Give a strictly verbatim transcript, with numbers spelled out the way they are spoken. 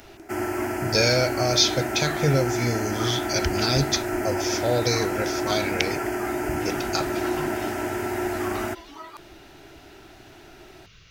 There are spectacular views at night of Fawley Refinery lit up.